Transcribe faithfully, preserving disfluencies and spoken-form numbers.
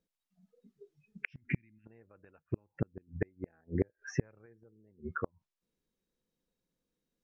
Ciò che rimaneva della flotta del Beiyang si arrese al nemico.